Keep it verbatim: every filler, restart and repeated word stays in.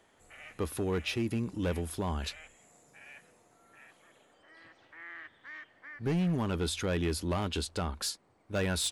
before achieving level flight. Being one of Australia's largest ducks, they are